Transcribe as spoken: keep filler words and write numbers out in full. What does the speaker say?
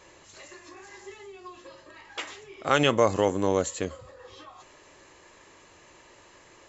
аня богров новости